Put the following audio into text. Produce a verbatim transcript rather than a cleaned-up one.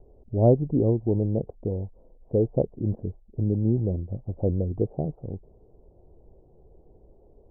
Why did the old woman next door show such interest in the new member of her neighbour's household?